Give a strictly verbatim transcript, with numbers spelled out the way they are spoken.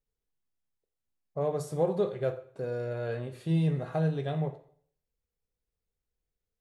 اه بس برضه كانت آه، يعني في المحل اللي جنبه